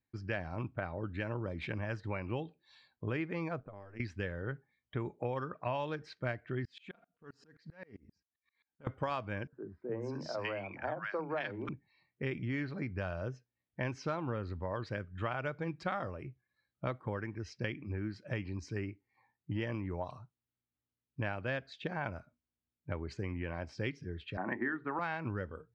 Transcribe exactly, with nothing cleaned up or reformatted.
down, power generation has dwindled, leaving authorities there to order all its factories shut for six days. The province is seeing around half the rain it usually does, and some reservoirs have dried up entirely, according to state news agency Yenhua. Now that's China. Now we're seeing the United States. There's China. Here's the Rhine River.